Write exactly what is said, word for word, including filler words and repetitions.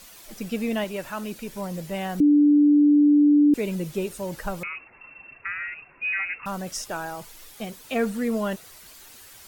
To give you an idea of how many people are in the band, creating the gatefold cover, comic style, and everyone